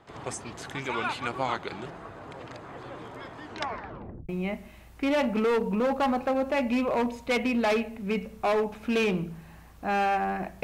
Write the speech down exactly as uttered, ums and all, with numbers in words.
Was, das klingt aber nicht in der Waage, ne? नहीं है। फिर है ग्लो। ग्लो का मतलब होता है give out steady light with out flame.